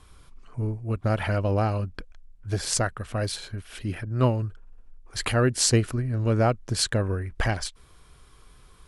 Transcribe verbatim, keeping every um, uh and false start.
who would not have allowed this sacrifice if he had known, was carried safely and without discovery past